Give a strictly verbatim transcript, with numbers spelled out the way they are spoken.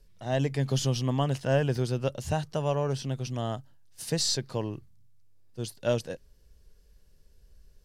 það er líka einhver svona mannlegt eðli, þú veist, þetta, þetta var orðið svona eitthvað svona physical, þú veist, eða, þú veist,